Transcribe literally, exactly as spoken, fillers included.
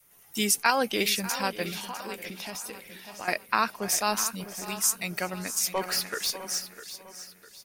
These allegations have been hotly contested by Akwesasne police and government spokespersons.